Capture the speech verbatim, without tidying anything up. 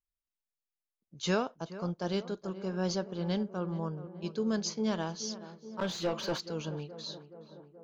Jo et contaré tot el que vaig aprenent pel món, i tu m'ensenyaràs els jocs dels teus amics.